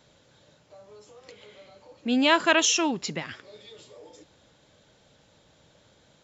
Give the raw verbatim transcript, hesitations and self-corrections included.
меня хорошо у тебя